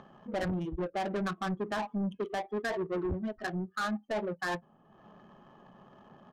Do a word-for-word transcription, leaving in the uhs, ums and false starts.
intermedio perde una quantità significativa di volume tra l'infanzia e l'età